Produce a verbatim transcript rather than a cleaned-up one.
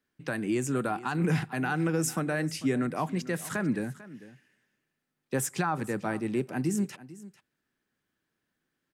dein Esel oder an, ein anderes von deinen Tieren und auch nicht der Fremde, der Sklave, der bei dir lebt, an diesem Tag